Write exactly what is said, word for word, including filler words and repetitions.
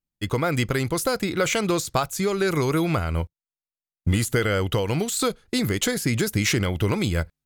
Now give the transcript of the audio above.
i comandi preimpostati lasciando spazio all'errore umano. mister Autonomous invece si gestisce in autonomia,